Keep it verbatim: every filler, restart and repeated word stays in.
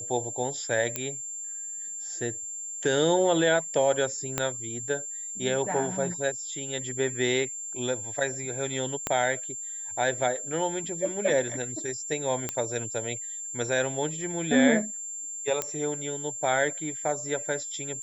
o povo consegue ser tão aleatório assim na vida. E aí o povo faz Exato. festinha de bebê, leva- faz reunião no parque. Aí vai. Normalmente eu vi mulheres, né? Não sei se tem homem fazendo também, mas aí era um monte de mulher Uhum. e elas se reuniam no parque e fazia festinha